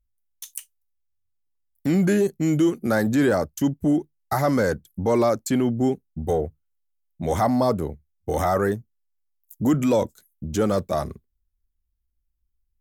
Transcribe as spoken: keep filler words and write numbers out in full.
Ndị ndu Naịjirịa tupu Ahmed Bola Tinubu bụ Muhammadu Buhari, Goodluck Jonathan.